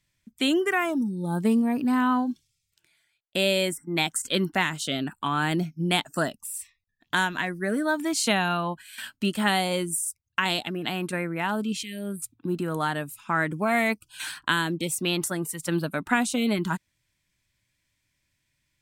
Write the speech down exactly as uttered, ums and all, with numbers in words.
thing that I am loving right now is Next in Fashion on Netflix. Um, I really love this show because I, I mean, I enjoy reality shows. We do a lot of hard work, um, dismantling systems of oppression and talking